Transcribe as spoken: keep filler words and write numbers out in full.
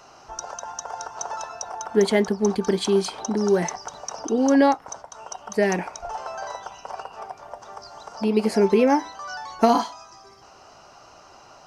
duecento punti precisi. Due, uno, zero. Dimmi che sono prima. Oh!